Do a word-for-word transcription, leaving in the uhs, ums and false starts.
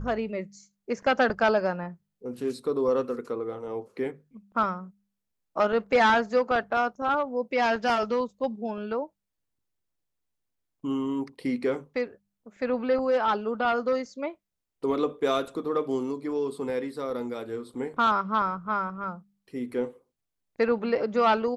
हरी मिर्च, इसका तड़का लगाना है। अच्छा, इसका दोबारा तड़का लगाना है, ओके। हाँ, और प्याज जो कटा था वो प्याज डाल दो, उसको भून लो। हम्म ठीक है। फिर फिर उबले हुए आलू डाल दो इसमें। तो मतलब प्याज को थोड़ा भून लूं कि वो सुनहरी सा रंग आ जाए उसमें। हाँ हाँ हाँ हाँ। ठीक है। फिर उबले जो आलू